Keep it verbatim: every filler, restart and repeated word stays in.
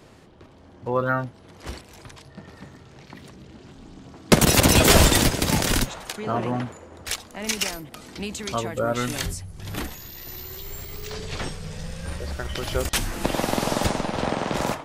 Bullet down. Reloading. One. Enemy down. Need to recharge my shields. Let's push up.